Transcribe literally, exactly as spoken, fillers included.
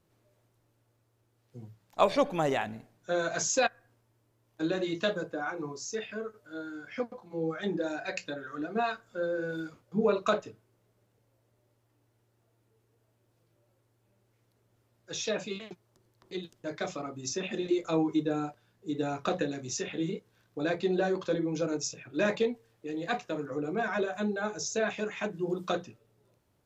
أو حكمه يعني. الساحر الذي ثبت عنه السحر حكمه عند أكثر العلماء هو القتل. الشافعي إذا كفر بسحره أو إذا إذا قتل بسحره، ولكن لا يقتل بمجرد السحر. لكن يعني أكثر العلماء على أن الساحر حده القتل.